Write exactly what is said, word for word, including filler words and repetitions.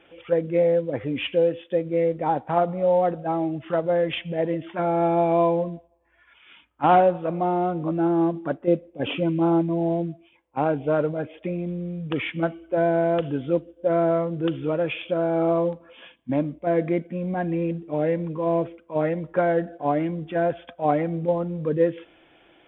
Frege Vahishtastage Gathamyordam Fravesh Berisound Azamaguna Patit Pashyamano Azarvastin Dushmatta Duzukta Duzvarashtav Mempagiti Manid Oim Goft Oim Kurd Oim Just Oim Bon Buddhist